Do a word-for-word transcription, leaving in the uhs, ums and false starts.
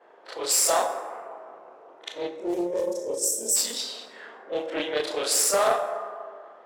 mettre ça, on peut y mettre ceci, on peut y mettre ça,